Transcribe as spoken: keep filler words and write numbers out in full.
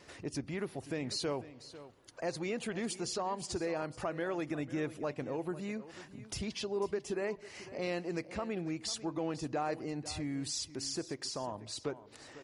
It's a beautiful thing. So as we introduce the Psalms today, I'm primarily going to give like an overview, teach a little bit today, and in the coming weeks, we're going to dive into specific Psalms. But